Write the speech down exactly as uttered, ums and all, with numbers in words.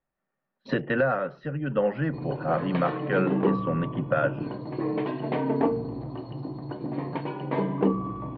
C'était là un sérieux danger pour Harry Markel et son équipage.